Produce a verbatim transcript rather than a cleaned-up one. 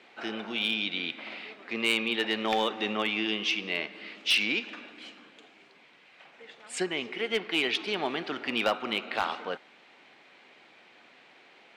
tânguirii, când ne e milă de, nou, de noi înșine, ci să ne încredem că El știe momentul când îi va pune capăt.